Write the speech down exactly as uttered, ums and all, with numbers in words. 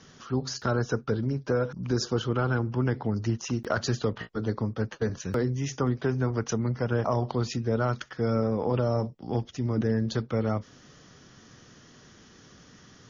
flux care să permită desfășurarea în bune condiții acestor probe de competențe. Există unități de învățământ care au considerat că ora optimă de începere a